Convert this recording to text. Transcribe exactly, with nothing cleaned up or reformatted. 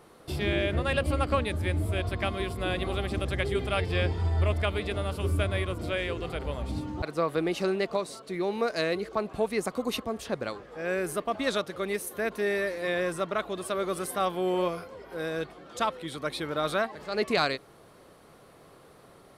No najlepsze na koniec, więc czekamy już na, nie możemy się doczekać jutra, gdzie Brodka wyjdzie na naszą scenę i rozgrzeje ją do czerwoności. Bardzo wymyślny kostium. Niech pan powie, za kogo się pan przebrał? E, za papieża, tylko niestety e, zabrakło do całego zestawu e, czapki, że tak się wyrażę. Tak zwanej tiary.